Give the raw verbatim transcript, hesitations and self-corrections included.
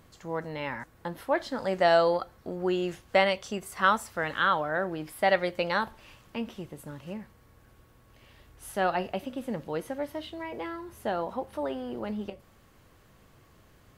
extraordinaire. Unfortunately, though, we've been at Keith's house for an hour. We've set everything up, and Keith is not here. So I, I think he's in a voiceover session right now. So hopefully when he gets